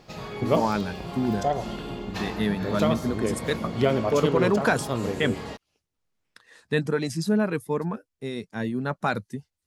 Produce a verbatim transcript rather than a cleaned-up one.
¿no? No a la altura claro. de eventualmente lo que se espera. Por poner un caso, por ejemplo, dentro del inciso de la reforma eh, hay una parte